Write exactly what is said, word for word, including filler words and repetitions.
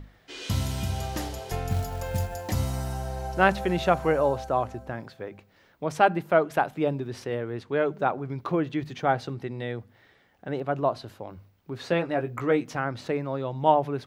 It's nice to finish off where it all started, thanks Vic. Well, sadly folks, that's the end of the series. We hope that we've encouraged you to try something new and that you've had lots of fun. We've certainly had a great time seeing all your marvellous